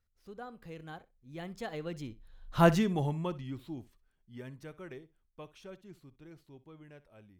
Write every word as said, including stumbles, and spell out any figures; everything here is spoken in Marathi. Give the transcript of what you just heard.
सुदाम खैरनार यांच्याऐवजी हाजी मोहम्मद युसूफ यांच्याकडे पक्षाची सूत्रे सोपविण्यात आली.